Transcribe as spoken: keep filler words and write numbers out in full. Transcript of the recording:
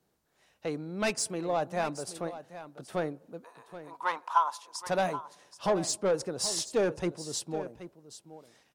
He makes me lie down between, between, between green pastures. Today, Holy Spirit's going to stir people this morning.